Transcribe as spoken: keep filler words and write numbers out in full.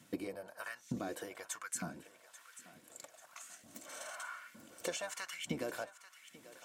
beginnen, Rentenbeiträge zu bezahlen. Der Chef der Techniker